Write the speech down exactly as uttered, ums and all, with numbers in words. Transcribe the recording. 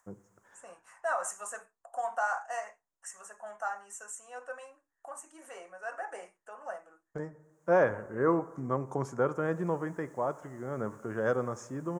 Sim. Não, se você contar, é, se você contar nisso assim, eu também consegui ver, mas eu era bebê, então não lembro. Sim. É, eu não considero também a de noventa e quatro que ganhou, né? Porque eu já era nascido,